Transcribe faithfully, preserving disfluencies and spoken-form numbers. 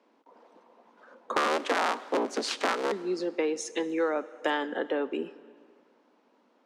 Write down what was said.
CorelDRAW holds a stronger user base in Europe than Adobe.